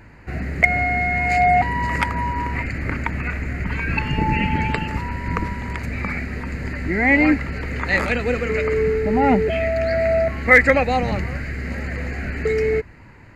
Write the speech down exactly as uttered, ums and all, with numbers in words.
You ready? Hey, wait up, wait up, wait up. Come on. Hurry, turn my bottle on.